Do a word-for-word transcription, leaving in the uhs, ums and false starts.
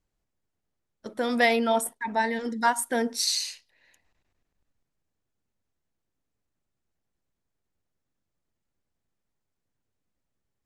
Eu também, nossa, trabalhando bastante.